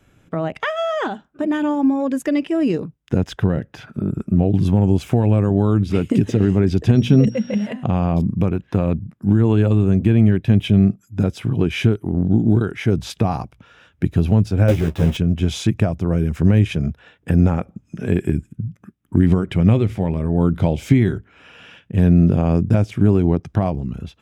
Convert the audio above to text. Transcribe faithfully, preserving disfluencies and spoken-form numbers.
We're like, ah, but not all mold is going to kill you. That's correct. Uh, mold is one of those four-letter words that gets everybody's attention. Uh, but it uh, really, other than getting your attention, that's really should, where it should stop. Because once it has your attention, just seek out the right information and not it, it revert to another four-letter word called fear. And uh, that's really what the problem is.